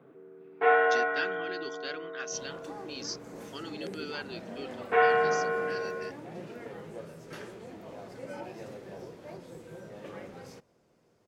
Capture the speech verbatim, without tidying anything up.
جدا حال دخترمون اصلا خوب نیست. خانم اینو ببر دکتر تا کار دستمون نداده.